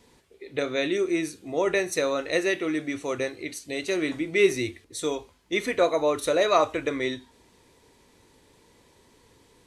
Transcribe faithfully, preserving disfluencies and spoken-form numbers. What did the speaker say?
the value is more than seven, as I told you before, then its nature will be basic. So if we talk about saliva after the meal,